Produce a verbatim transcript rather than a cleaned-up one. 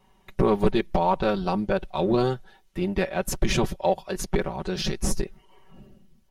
Rektor wurde Pater Lambert Auer, den der Erzbischof auch als Berater schätzte.